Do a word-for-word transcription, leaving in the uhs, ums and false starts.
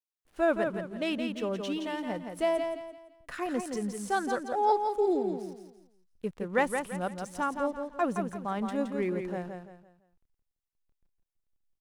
Fervent Lady Georgina had said, Kynaston's sons are all fools. If the rest came up to sample, I was inclined to agree with her.